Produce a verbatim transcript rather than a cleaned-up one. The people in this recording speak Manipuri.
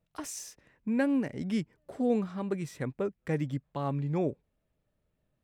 ꯑꯁ! ꯅꯪꯅ ꯑꯩꯒꯤ ꯈꯣꯡ ꯍꯥꯝꯕꯒꯤ ꯁꯦꯝꯄꯜ ꯀꯔꯤꯒꯤ ꯄꯥꯝꯂꯤꯅꯣ?